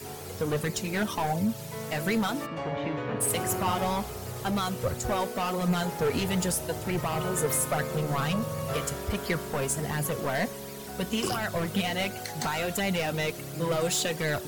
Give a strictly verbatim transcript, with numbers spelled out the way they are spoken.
delivered to your home every month. You can choose from six bottle a month or twelve bottle a month, or even just the three bottles of sparkling wine. You get to pick your poison, as it were. But these are organic, biodynamic, low sugar,